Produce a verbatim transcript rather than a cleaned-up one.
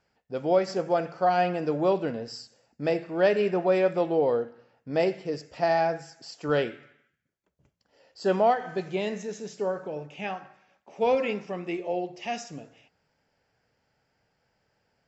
The voice of one crying in the wilderness, make ready the way of the Lord, make his paths straight. So Mark begins this historical account quoting from the Old Testament.